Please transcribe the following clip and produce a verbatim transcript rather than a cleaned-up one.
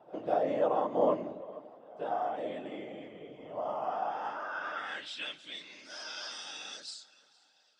غير منتعل وعاش في الناس